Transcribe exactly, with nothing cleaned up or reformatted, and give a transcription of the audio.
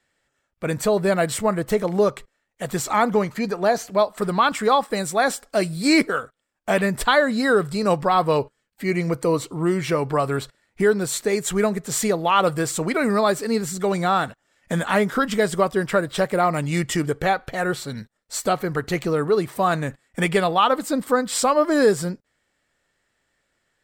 But until then, I just wanted to take a look at this ongoing feud that lasts, well, for the Montreal fans, last a year, an entire year of Dino Bravo feuding with those Rougeau brothers. Here in the States, we don't get to see a lot of this, so we don't even realize any of this is going on. And I encourage you guys to go out there and try to check it out on YouTube. The Pat Patterson stuff in particular, really fun. And again, a lot of it's in French, some of it isn't.